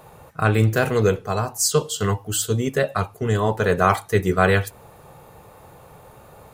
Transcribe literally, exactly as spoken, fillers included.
All'interno del palazzo sono custodite alcune opere d'arte di vari artisti.